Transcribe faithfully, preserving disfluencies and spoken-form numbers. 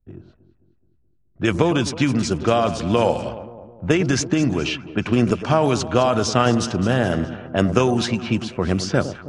Devoted students of God's law, they distinguish between the powers God assigns to man and those he keeps for himself.